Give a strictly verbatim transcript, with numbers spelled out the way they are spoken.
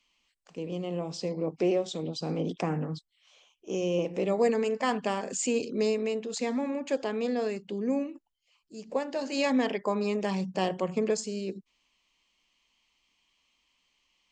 que vienen los europeos o los americanos. Eh, pero bueno, me encanta. Sí, me, me entusiasmó mucho también lo de Tulum. ¿Y cuántos días me recomiendas estar? Por ejemplo, si